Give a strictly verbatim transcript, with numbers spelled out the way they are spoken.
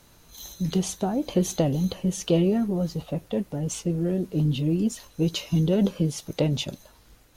Despite his talent, his career was affected by several injuries which hindered his potential.